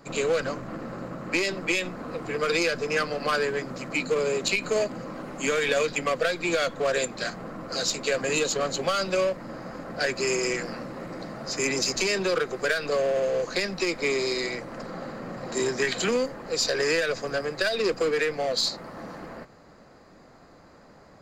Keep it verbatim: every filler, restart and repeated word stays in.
que bueno, bien, bien, el primer día teníamos más de veintipico de chicos y hoy la última práctica cuarenta. Así que a medida se van sumando, hay que seguir insistiendo, recuperando gente que de, del club, esa es la idea, lo fundamental, y después veremos